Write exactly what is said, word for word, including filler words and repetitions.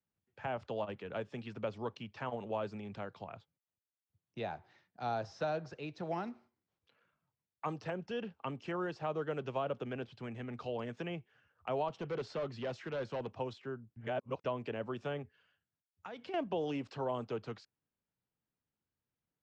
have to like it. I think he's the best rookie talent-wise in the entire class. Yeah. Uh, Suggs, eight to one. I'm tempted. I'm curious how they're going to divide up the minutes between him and Cole Anthony. I watched a bit of Suggs yesterday. I saw the poster, got dunk and everything. I can't believe Toronto took